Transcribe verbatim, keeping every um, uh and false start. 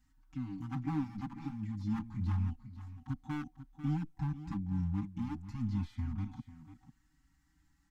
ubwenge bw'ibyo ugiye kujyamo kuko iyo utateguwe iyo utigishijwe